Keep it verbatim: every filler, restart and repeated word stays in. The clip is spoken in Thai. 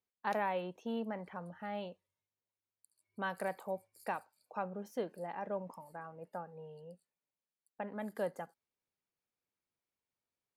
อะไรที่มันทำให้มากระทบกับความรู้สึกและอารมณ์ของเราในตอนนี้มันมันเกิดจาก